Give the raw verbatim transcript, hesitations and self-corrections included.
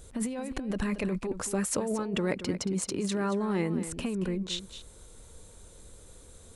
As he opened the packet of books, I saw one directed to Mister Israel Lyons, Cambridge.